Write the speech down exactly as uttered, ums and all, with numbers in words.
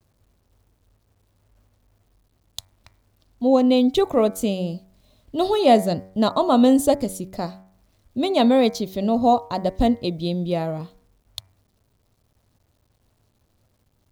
Mewɔ nantwi korotee. Ne ho yɛ zen na ɔma me nsa ka sika. Menya merekyi fi no hɔ adapan ebien biara.